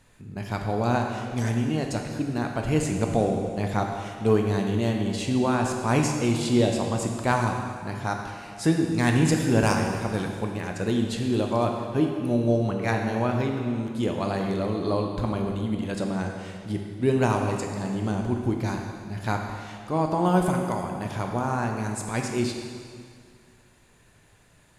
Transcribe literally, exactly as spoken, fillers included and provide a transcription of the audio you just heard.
นะครับเพราะว่างานนี้เนี่ยจัดขึ้นณประเทศสิงคโปร์นะครับโดยงานนี้เนี่ยมีชื่อว่า Spice Asia สองพันสิบเก้านะครับซึ่งงานนี้จะคืออะไรนะครับหลายๆคนเนี่ยอาจจะได้ยินชื่อแล้วก็เฮ้ยงงๆเหมือนกันนะว่าเฮ้ยมันเกี่ยวอะไรแล้วเราทำไมวันนี้อยู่ดีเราจะมาหยิบเรื่องราวอะไรจากงานนี้มาพูดคุยกันนะครับก็ต้องเล่าให้ฟังก่อนนะครับว่างาน Spice Asia